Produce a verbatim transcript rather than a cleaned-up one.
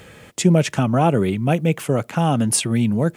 Too much camaraderie might make for a calm and serene work